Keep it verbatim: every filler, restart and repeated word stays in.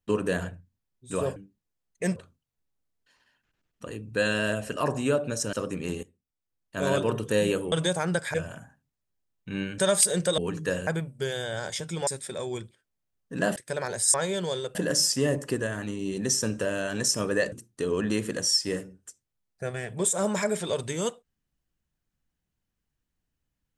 الدور ده يعني بالظبط. لوحده. انت. طيب آه، في الارضيات مثلا استخدم ايه؟ يعني اه انا برضو تايه اهو. الارضيات عندك حاجه. انت امم نفس انت لو وقلت حابب آه، شكل معين في الاول، لا، تتكلم على اساس معين ولا؟ في الاساسيات كده يعني، لسه انت لسه ما بدات تقول لي ايه في الاساسيات. تمام. بص اهم حاجه في الارضيات